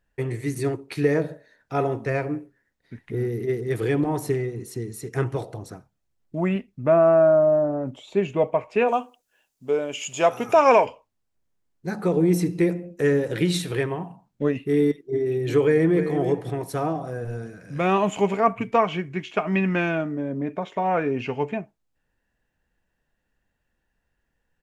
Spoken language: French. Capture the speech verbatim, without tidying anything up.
une vision claire à long terme. C'est Et, clair. et- et vraiment, c'est, c'est, c'est important ça. Oui, ben, tu sais, je dois partir là. Ben, je te dis à plus tard Ah, alors. d'accord, oui, c'était euh, riche vraiment. Oui. Et, et j'aurais aimé qu'on reprend ça. euh, Ben, on se reverra plus tard. J'ai- Dès que je termine mes, mes mes tâches là et je reviens.